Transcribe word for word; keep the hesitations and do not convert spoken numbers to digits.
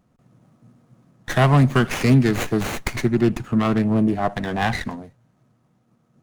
Traveling for exchanges has contributed to promoting Lindy Hop internationally.